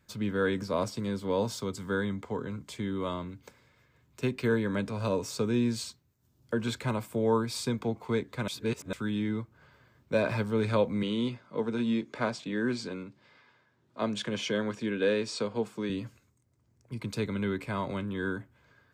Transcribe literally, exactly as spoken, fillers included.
to be very exhausting as well. So it's very important to um, take care of your mental health. So these are just kind of four simple, quick kind of tips for you that have really helped me over the past years, and I'm just going to share them with you today. So hopefully you can take them into account when you're